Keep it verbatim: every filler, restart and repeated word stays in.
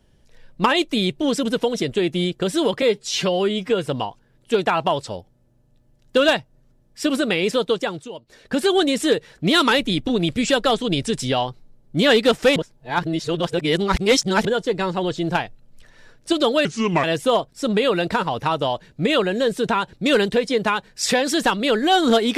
买底部是不是风险最低？可是我可以求一个什么最大的报酬，对不对？是不是每一次都这样做？可是问题是，你要买底部，你必须要告诉你自己哦，你要有一个非啊，你手多给什么叫健康操作心态？这种位置买的时候是没有人看好它的哦，没有人认识它，没有人推荐它，全市场没有任何一个